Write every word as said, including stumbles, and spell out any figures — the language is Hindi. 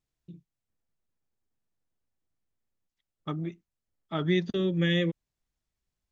अभी अभी तो मैं